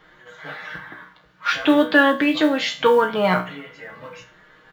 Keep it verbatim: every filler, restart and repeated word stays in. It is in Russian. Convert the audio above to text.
Что, ты обиделась, что ли?